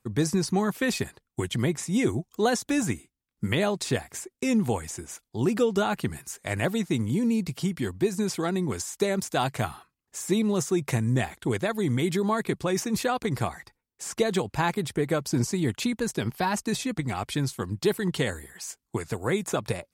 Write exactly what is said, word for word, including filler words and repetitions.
your business more efficient, which makes you less busy. Mail checks, invoices, legal documents, and everything you need to keep your business running with Stamps dot com. Seamlessly connect with every major marketplace and shopping cart. Schedule package pickups and see your cheapest and fastest shipping options from different carriers with rates up to